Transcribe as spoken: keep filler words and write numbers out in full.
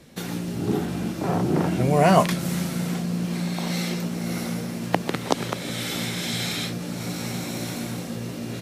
And we're out.